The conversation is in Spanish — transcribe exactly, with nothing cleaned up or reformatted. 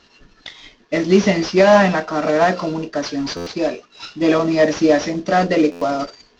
Es licenciada en la carrera de Comunicación Social de la Universidad Central del Ecuador.